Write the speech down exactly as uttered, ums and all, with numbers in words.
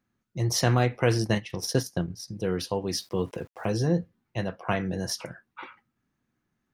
In semi-presidential systems, there is always both a president and a prime minister.